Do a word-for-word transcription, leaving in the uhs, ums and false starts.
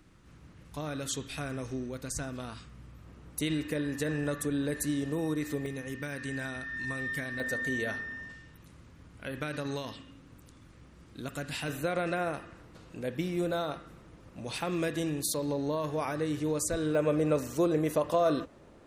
قال سبحانه وتسامى: تلك الجنة التي نورث من عبادنا من كان تقيا. عباد الله، لقد حذرنا نبينا محمد صلى الله عليه وسلم من الظلم فقال: